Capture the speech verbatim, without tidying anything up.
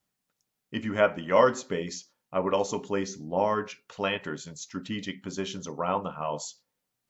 If you have the yard space, I would also place large planters in strategic positions around the house